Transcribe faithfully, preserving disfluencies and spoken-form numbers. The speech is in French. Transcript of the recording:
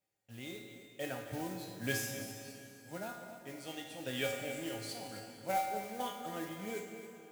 Elle impose le silence. Voilà, et nous en étions d'ailleurs convenus ensemble, voilà au moins un lieu